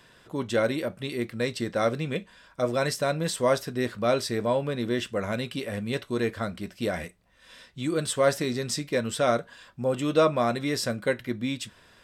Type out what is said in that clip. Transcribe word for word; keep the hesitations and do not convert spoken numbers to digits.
को जारी अपनी एक नई चेतावनी में अफगानिस्तान में स्वास्थ्य देखभाल सेवाओं में निवेश बढ़ाने की अहमियत को रेखांकित किया है। यूएन स्वास्थ्य एजेंसी के अनुसार मौजूदा मानवीय संकट के बीच